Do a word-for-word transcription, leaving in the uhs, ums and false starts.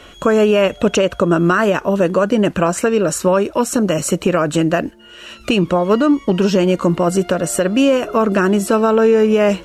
koja je početkom maja ove godine proslavila svoj osamdeseti rođendan. Tim povodom Udruženje kompozitora Srbije organizovalo joj je